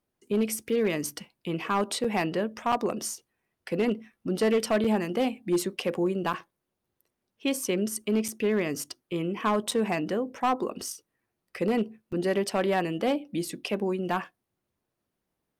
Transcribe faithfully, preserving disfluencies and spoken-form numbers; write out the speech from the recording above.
inexperienced in how to handle problems. 그는 문제를 처리하는데 미숙해 보인다. He seems inexperienced in how to handle problems. 그는 문제를 처리하는데 미숙해 보인다.